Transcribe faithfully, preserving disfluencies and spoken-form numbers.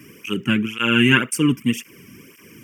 Także ja absolutnie się